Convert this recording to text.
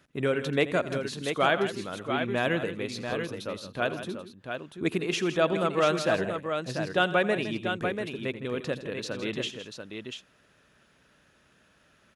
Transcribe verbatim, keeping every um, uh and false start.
In order to make up to the subscribers the amount of reading matter they may suppose themselves entitled to, we can issue a double number on Saturday, as is done by many evening papers that make no attempt at a Sunday edition.